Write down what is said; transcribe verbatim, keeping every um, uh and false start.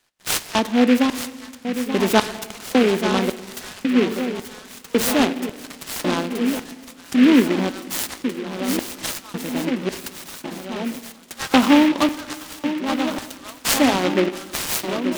At her desire, the desire plays among the youth, is set, personality, to move in her a home of never fair